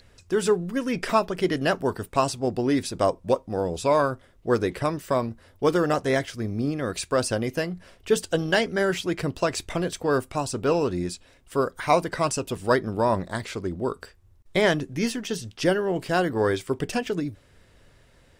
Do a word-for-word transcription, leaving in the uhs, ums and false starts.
There's a really complicated network of possible beliefs about what morals are, where they come from, whether or not they actually mean or express anything, just a nightmarishly complex Punnett square of possibilities for how the concepts of right and wrong actually work. And these are just general categories for potentially